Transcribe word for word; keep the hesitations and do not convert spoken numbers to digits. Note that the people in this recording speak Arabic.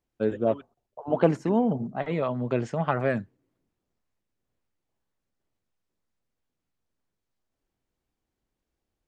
بالظبط. ام كلثوم، ايوه ام كلثوم حرفيا.